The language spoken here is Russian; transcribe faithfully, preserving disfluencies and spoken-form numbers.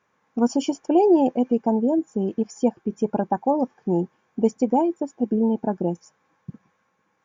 В осуществлении этой Конвенции и всех пяти протоколов к ней достигается стабильный прогресс.